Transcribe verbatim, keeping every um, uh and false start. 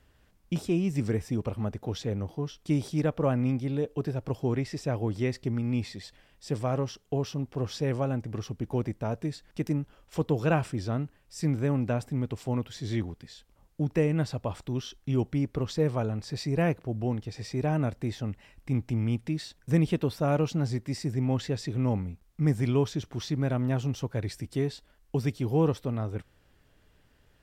Είχε ήδη βρεθεί ο πραγματικός ένοχος και η Χήρα προανήγγειλε ότι θα προχωρήσει σε αγωγές και μηνύσεις σε βάρος όσων προσέβαλαν την προσωπικότητά της και την φωτογράφιζαν συνδέοντάς την με το φόνο του συζύγου της. Ούτε ένας από αυτούς, οι οποίοι προσέβαλαν σε σειρά εκπομπών και σε σειρά αναρτήσεων την τιμή της, δεν είχε το θάρρος να ζητήσει δημόσια συγγνώμη. Με δηλώσεις που σήμερα μοιάζουν σοκαριστικές, ο δικηγόρος των αδερφών